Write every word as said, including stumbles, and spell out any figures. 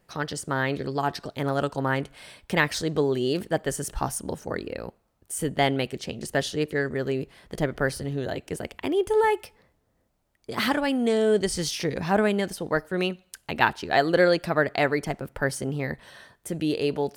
conscious mind, your logical, analytical mind can actually believe that this is possible for you to then make a change, especially if you're really the type of person who like is like, I need to like, how do I know this is true? How do I know this will work for me? I got you. I literally covered every type of person here to be able